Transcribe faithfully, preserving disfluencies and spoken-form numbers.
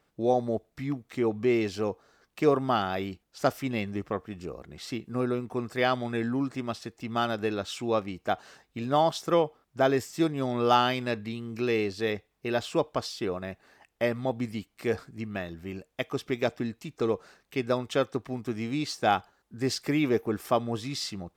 uomo più che obeso, che ormai sta finendo i propri giorni. Sì, noi lo incontriamo nell'ultima settimana della sua vita. Il nostro dà lezioni online di inglese e la sua passione è Moby Dick di Melville. Ecco spiegato il titolo che da un certo punto di vista descrive quel famosissimo